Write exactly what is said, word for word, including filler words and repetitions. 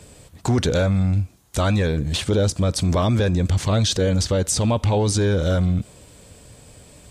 Gut, ähm, Daniel, ich würde erst mal zum Warmwerden dir ein paar Fragen stellen. Es war jetzt Sommerpause. Ähm,